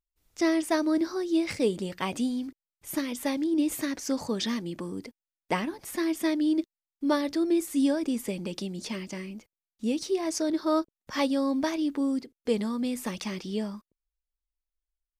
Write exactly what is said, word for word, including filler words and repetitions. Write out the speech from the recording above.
در زمانهای خیلی قدیم سرزمین سبز و خرمی بود. در آن سرزمین مردم زیادی زندگی می کردند. یکی از آنها پیامبری بود به نام زکریا.